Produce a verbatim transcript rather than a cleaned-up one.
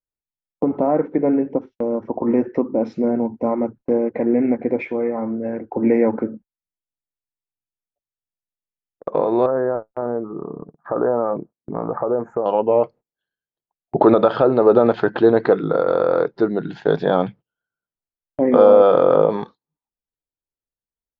كنت عارف كده إن أنت في في كلية طب أسنان وبتاع، ما تكلمنا كده شوية عن الكلية وكده. والله يعني ال- حاليا أنا حاليا في رمضان، وكنا دخلنا بدأنا في الكلينيكال آه، الترم اللي فات يعني. أيوه. آم،